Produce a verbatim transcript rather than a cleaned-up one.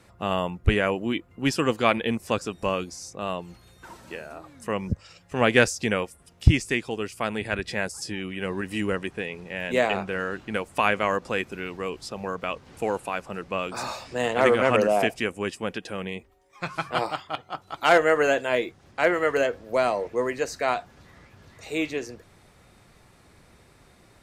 Um, but yeah, we we sort of got an influx of bugs. Um, yeah, from from I guess you know key stakeholders finally had a chance to you know review everything, and yeah. in their you know five hour playthrough wrote somewhere about four or five hundred bugs. Oh, man, I, I think remember one hundred fifty that. Of which went to Tony. Oh, I remember that night. I remember that well, where we just got pages and